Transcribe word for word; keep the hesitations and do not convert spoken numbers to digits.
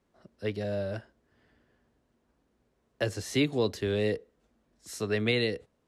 like a as a sequel to it. So they made it